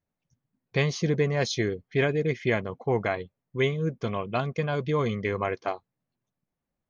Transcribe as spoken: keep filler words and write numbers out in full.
ペンシルベニア州フィラデルフィアの郊外ウィンウッドのランケナウ病院で生まれた。